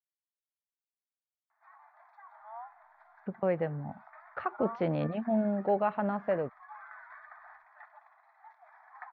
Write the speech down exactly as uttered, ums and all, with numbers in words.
すごいでも、各地に日本語が話せる